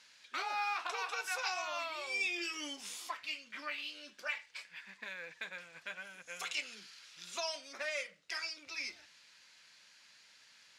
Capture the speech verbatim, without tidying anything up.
Oh, you fucking green prick! Fucking long-haired, gangly.